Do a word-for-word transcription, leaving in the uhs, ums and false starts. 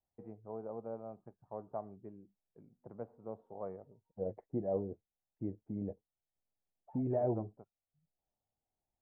دي هو ده هو ده اللي انا مسكت حاولت اعمل بيه ال- الترباس ده الصغير ده. ده كتير قوي، كتير، تقيلة، تقيلة قوي. بالظبط.